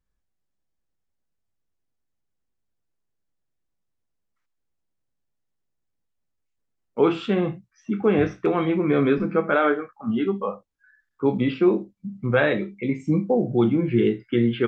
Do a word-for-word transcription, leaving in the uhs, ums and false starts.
Oxe, se conhece, tem um amigo meu mesmo que operava junto comigo, pô. Que o bicho, velho, ele se empolgou de um jeito que ele